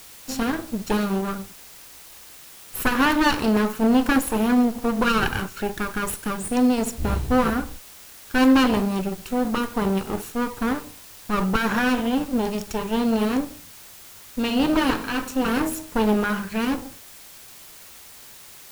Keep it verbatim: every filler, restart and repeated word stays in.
jangwa. Sahara inafunika sehemu kubwa ya Afrika Kaskazini isipokuwa kanda lenye rutuba kwenye ufuko wa bahari Mediterranean, milima ya Atlas kwenye Maghreb,